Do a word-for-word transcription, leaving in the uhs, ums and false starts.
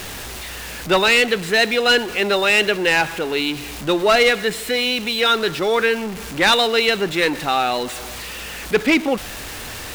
The land of Zebulun and the land of Naphtali, the way of the sea beyond the Jordan, Galilee of the Gentiles. The people